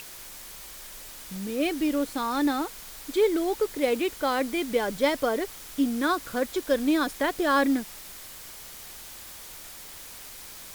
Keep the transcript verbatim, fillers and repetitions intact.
में बिरोसान आं जे लोक क्रैडिट कार्ड दे ब्याजै पर इन्ना खर्च करने आस्तै त्यार न।